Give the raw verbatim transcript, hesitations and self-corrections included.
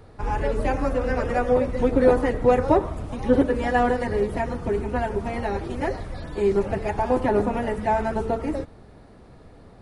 A revisarnos de una manera muy muy curiosa el cuerpo, incluso tenía la hora de revisarnos, por ejemplo, las mujeres la vagina, eh, nos percatamos que a los hombres les estaban dando toques.